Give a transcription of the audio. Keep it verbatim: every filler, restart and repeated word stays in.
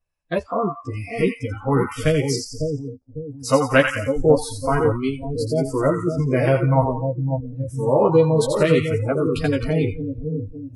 I thought they hate their horrid face. So wrecked that forced to fight on me, and stand for everything they have not, and for all they most crave and never can attain.